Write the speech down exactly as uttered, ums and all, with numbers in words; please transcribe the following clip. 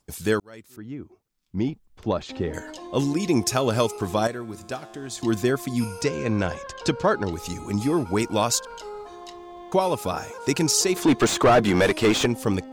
if they're right for you. Meet PlushCare, a leading telehealth provider with doctors who are there for you day and night to partner with you in your weight loss. Qualify, they can safely prescribe you medication from the